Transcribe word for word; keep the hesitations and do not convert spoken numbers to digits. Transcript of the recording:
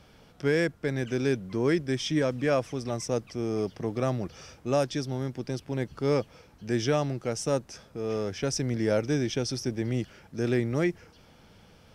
Pe P N D L doi, deși abia a fost lansat programul, la acest moment putem spune că deja am încasat șase miliarde, de șase sute de mii de lei noi.